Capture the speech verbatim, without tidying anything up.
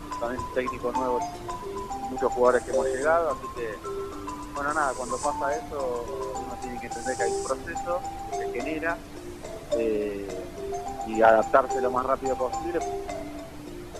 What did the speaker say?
con ese técnico nuevo, muchos jugadores que hemos llegado, así que, bueno, nada, cuando pasa eso, uno tiene que entender que hay un proceso que se genera eh, y adaptarse lo más rápido posible.